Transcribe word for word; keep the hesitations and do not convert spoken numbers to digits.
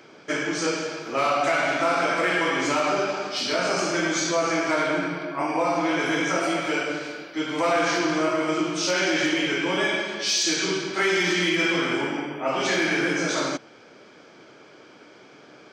depusă la cantitatea preconizată și de asta suntem în situația în care nu am luat în referența, fiindcă pentru Valea Jiului am prevăzut șaizeci de mii de tone și se duc treizeci de mii de tone. Aduce referența așa.